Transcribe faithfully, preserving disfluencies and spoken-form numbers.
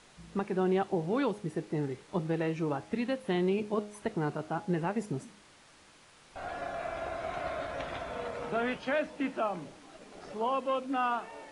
Македонија овој осми септември одбележува три децении од стекнатата независност. Да ви честитам, слободна